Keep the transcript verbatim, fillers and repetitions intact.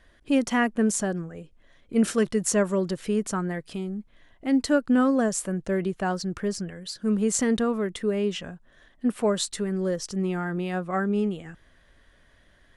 He attacked them suddenly, inflicted several defeats on their king, and took no less than thirty thousand prisoners, whom he sent over to Asia and forced to enlist in the army of Armenia.